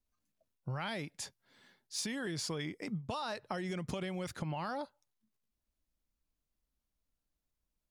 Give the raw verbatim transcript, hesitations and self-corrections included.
Right. Seriously. But are you going to put him with Kamara?